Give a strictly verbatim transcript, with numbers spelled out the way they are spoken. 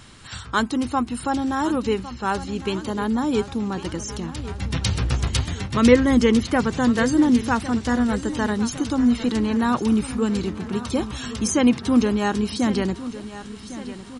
antony fampiofanana ireo vehivavy ben'ny tanàna eto Madagasikara. Mamelona indray ny fitiavan-tanindrazana ny fahafantarana ny tantaran'isy teto amin'ny firenena hoy ny filohan'ny Repoblika isan'ny mpitondra ny ary ny fiandriana